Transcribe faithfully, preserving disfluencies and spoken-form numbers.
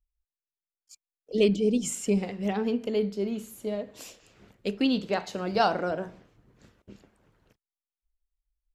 Leggerissime, veramente leggerissime. E quindi ti piacciono gli horror?